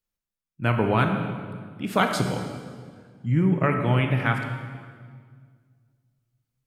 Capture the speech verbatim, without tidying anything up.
Number one, be flexible. You are going to have to